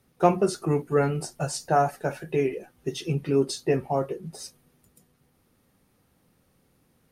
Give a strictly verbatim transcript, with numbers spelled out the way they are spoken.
Compass Group runs a staff cafeteria, which includes Tim Hortons.